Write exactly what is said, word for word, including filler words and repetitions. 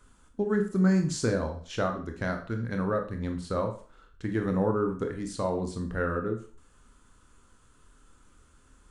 "We'll reef the mainsail," shouted the captain, interrupting himself to give an order that he saw was imperative.